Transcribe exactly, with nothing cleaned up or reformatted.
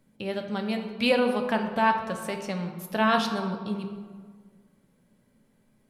И этот момент первого контакта с этим страшным и не